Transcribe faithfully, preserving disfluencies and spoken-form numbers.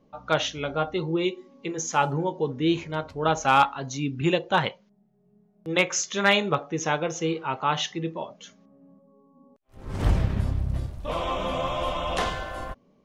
कश लगाते हुए इन साधुओं को देखना थोड़ा सा अजीब भी लगता है। नेक्स्ट नाइन भक्ति सागर से आकाश की रिपोर्ट।